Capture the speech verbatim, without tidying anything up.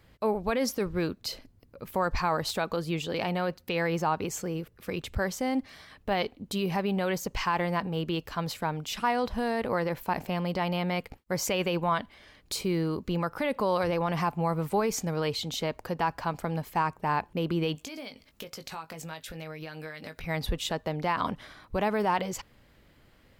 Or what is the root for power struggles usually? I know it varies obviously for each person, but do you have you noticed a pattern that maybe it comes from childhood or their fa- family dynamic, or say they want to be more critical or they want to have more of a voice in the relationship? Could that come from the fact that maybe they didn't get to talk as much when they were younger and their parents would shut them down? Whatever that is,